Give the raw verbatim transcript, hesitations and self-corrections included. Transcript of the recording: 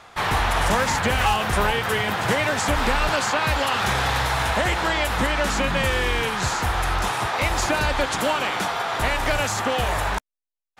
First down for Adrian Peterson down the sideline. Adrian Peterson is inside the twenty and going to score.